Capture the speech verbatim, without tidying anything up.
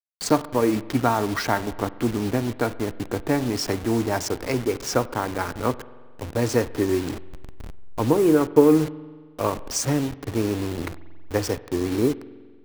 szakmai kiválóságokat tudunk bemutatni, akik a természetgyógyászat egy-egy szakágának a vezetői. A mai napon a SZEM tréning vezetőjét,